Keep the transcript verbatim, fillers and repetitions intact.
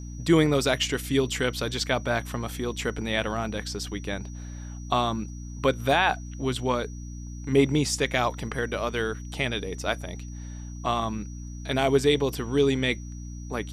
doing those extra field trips. I just got back from a field trip in the Adirondacks this weekend. Um, but that was what made me stick out compared to other candidates, I think. Um, and I was able to really make like